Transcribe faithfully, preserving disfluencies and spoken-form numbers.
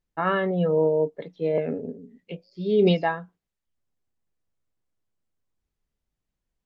Cani o perché mm, è timida?